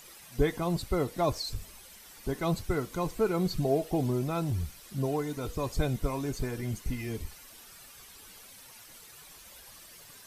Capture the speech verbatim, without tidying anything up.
Det kan spøkas. Det kan spøkas for de små kommunene nå i disse sentraliseringstider.